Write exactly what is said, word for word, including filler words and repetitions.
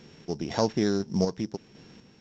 will be healthier, more people